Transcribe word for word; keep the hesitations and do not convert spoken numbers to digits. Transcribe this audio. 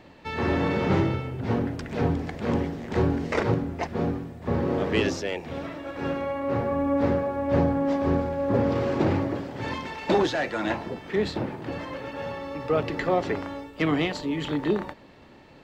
Auf Wiedersehen. Who was that, Gunhead? Pearson. He brought the coffee. Him or Hanson usually do.